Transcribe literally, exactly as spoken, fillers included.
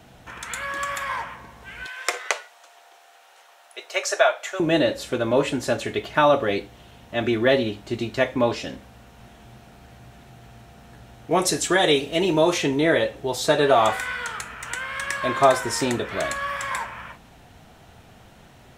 It takes about two minutes for the motion sensor to calibrate and be ready to detect motion. Once it's ready, any motion near it will set it off and cause the scene to play.